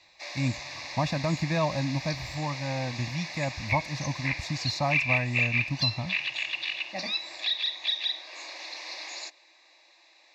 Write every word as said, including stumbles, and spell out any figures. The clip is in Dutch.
Ink. Marcia, dankjewel. En nog even voor uh, de recap. Wat is ook weer precies de site waar je naartoe kan gaan? Ja, de